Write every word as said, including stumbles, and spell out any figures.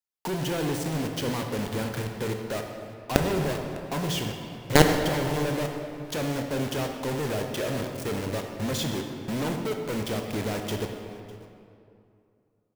ꯀꯨꯝꯖꯥ ꯂꯤꯁꯤꯡ ꯑꯃ ꯆꯃꯥꯄꯟ ꯌꯥꯡꯈꯩ ꯇꯔꯨꯛꯇ ꯑꯅꯧꯕ ꯑꯃꯁꯨꯡ ꯆꯝꯅ ꯄꯟꯖꯥꯕ ꯀꯧꯕ ꯔꯥꯖ꯭ꯌ ꯑꯃ ꯁꯦꯝꯅꯕ ꯃꯁꯤꯕꯨ ꯅꯣꯡꯄꯣꯛ ꯄꯟꯖꯥꯕꯀꯤ ꯔꯥꯖ꯭ꯌꯗ